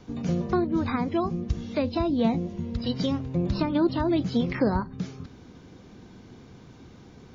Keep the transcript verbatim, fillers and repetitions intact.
放入坛中，再加盐、鸡精、香油调味即可。